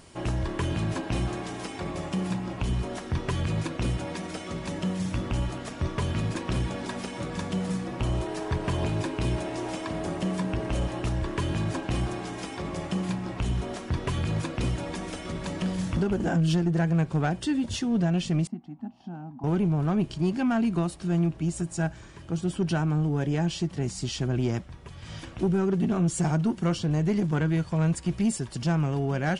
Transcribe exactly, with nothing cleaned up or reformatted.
Dobar dan, želi Dragana Kovačević. U današnjem emisiji Čitač govorimo o novim knjigama, ali i gostovanju pisaca kao što su Džamal Uarijaš i Tracy Chevalier. U Beogradu i Novom Sadu prošle nedelje boravio holandski pisac Džamal Uarijaš